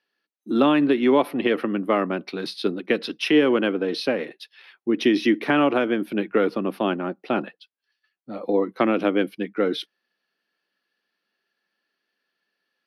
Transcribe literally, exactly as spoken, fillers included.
line that you often hear from environmentalists and that gets a cheer whenever they say it, which is you cannot have infinite growth on a finite planet, uh, or it cannot have infinite growth.